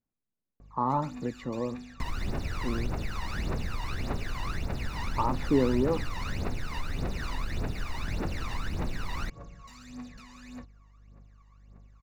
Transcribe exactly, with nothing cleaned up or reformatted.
아 그렇죠. 음. 아 수영이요?